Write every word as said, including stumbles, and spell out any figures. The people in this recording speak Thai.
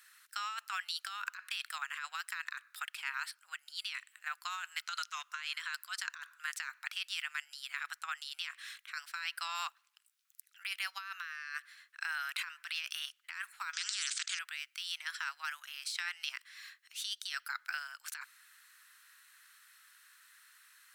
ก็ตอนนี้ก็อัปเดตก่อนนะคะว่าการอัดพอดแคสต์วันนี้เนี่ยแล้วก็ในตอนต่อๆไปนะคะก็จะอัดมาจากประเทศเยอรมนีนะคะเพราะตอนนี้เนี่ยทางฝ่ายก็เรียกได้ว่ามาเอ่อทำปริญญาเอกด้านความยั่งยืน sustainability นะคะ valuation เนี่ยที่เกี่ยวกับเอ่ออุตสาห